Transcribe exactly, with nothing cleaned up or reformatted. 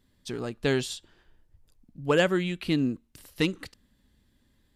Or like there's whatever you can think